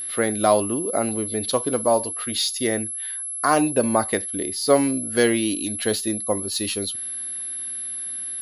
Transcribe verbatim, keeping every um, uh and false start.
friend Laolu, and we've been talking about the Christian and the marketplace. Some very interesting conversations.